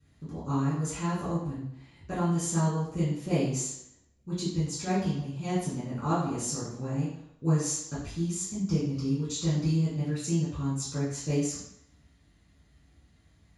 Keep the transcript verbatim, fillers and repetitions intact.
The little eye was half open, but on the sallow, thin face, which had been strikingly handsome in an obvious sort of way, was a peace and dignity which Dundee had never seen upon Sprague's face.